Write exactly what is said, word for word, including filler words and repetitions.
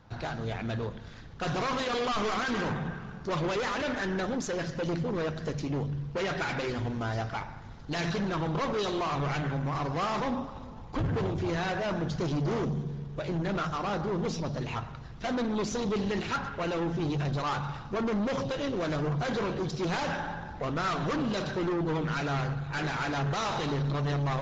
كانوا يعملون. قد رضي الله عنهم وهو يعلم أنهم سيختلفون ويقتتلون ويقع بينهم ما يقع، لكنهم رضي الله عنهم وأرضاهم كلهم في هذا مجتهدون، وإنما أرادوا نصرة الحق، فمن مصيب للحق وله فيه أجران، ومن مخطئ وله أجر الاجتهاد، وما غلت قلوبهم على على على باطل رضي الله